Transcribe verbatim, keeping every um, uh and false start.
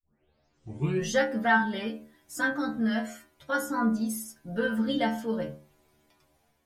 Rue Jacques Varlet, cinquante-neuf, trois cent dix Beuvry-la-Forêt